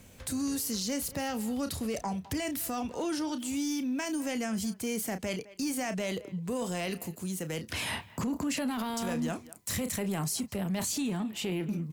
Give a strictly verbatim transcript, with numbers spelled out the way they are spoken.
tous, j'espère vous retrouver en pleine forme. Aujourd'hui, ma nouvelle invitée s'appelle Isabelle Borel. Coucou Isabelle. Coucou Shannara. Tu vas bien ? Très très bien, super, merci. Hein. J'ai